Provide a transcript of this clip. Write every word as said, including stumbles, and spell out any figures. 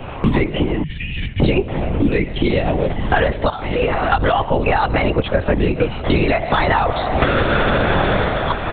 देखिए जी देखिए, अरे सॉरी ब्लॉक हो गया, मैं नहीं कुछ कर सकती जी, लेट्स फाइंड आउट।